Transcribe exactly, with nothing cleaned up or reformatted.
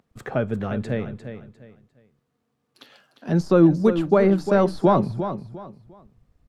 of COVID nineteen. And so, which way have sales swung?